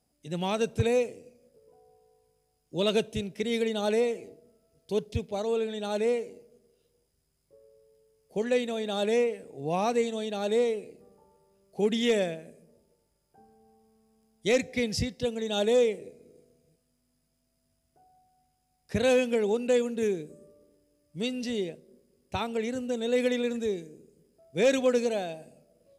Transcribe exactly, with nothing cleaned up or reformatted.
இந்த மாதத்திலே உலகத்தின் கிரியைகளினாலே, தொற்று பரவல்களினாலே, கொள்ளை நோயினாலே, வாதை நோயினாலே, கொடிய இயற்கையின் சீற்றங்களினாலே கிரகங்கள் ஒன்றை ஒன்று மிஞ்சி தாங்கள் இருந்த நிலைகளிலிருந்து வேறுபடுகிற